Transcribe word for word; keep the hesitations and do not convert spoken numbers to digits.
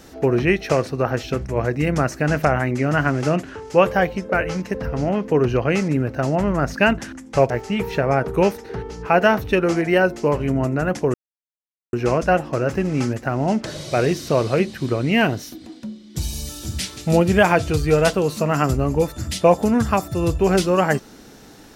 پروژه چهارصد و هشتاد واحدی مسکن فرهنگیان همدان با تاکید بر اینکه تمام پروژه‌های نیمه تمام مسکن تا تکلیف شود گفت هدف جلوگیری از باقی ماندن پروژه‌ها در حالت نیمه تمام برای سالهای طولانی است. مدیر حج و زیارت استان همدان گفت تاکنون هفتاد و دو هزار و هشتصد